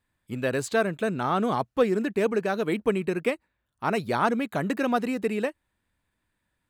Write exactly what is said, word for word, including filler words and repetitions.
இந்த ரெஸ்டாரண்ட்ல நானும் அப்ப இருந்து டேபிளுக்காக வெயிட் பண்ணிட்டு இருக்கேன், ஆனா யாருமே கண்டுக்கற மாதிரியே தெரியல.